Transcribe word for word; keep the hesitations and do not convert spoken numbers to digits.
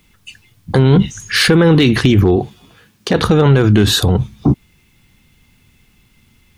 un chemin des Griveaux, quatre-vingt-neuf, deux cents